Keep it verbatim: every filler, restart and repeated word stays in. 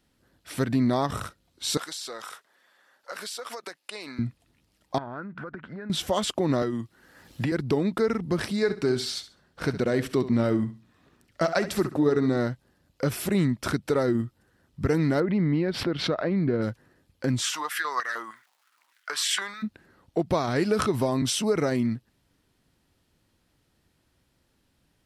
vir die nag se gesig, 'n gesig wat ek ken, 'n hand wat ek eens vas kon hou, deur donker begeertes gedryf tot nou, 'n uitverkorene, 'n vriend getrou, bring nou die meester se einde in soveel rou, 'n soen op 'n heilige wang so rein,